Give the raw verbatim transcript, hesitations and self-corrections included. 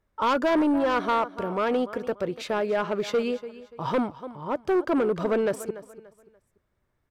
आगामिन्याः प्रमाणीकृतपरीक्षायाः विषये अहम् आतङ्कम् अनुभवन् अस्मि।